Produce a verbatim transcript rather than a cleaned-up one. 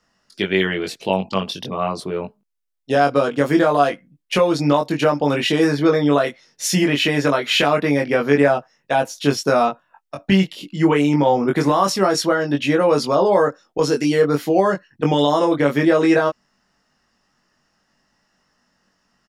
Gaviri was plonked onto Damar's wheel. Yeah, but Gaviria like chose not to jump on Richez's wheel, and you like see Richez like shouting at Gaviria. That's just a, a peak U A E moment. Because last year, I swear, in the Giro as well, or was it the year before, the Milano Gaviria lead out